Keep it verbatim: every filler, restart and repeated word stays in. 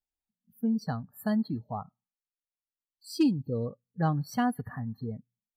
分享三句话：信德让瞎子看见，